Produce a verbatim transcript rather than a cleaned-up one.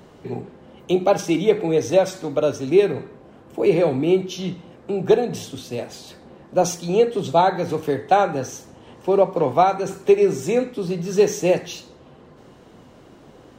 em parceria com o Exército Brasileiro, foi realmente um grande sucesso. Das quinhentas vagas ofertadas, foram aprovadas trezentas e dezessete.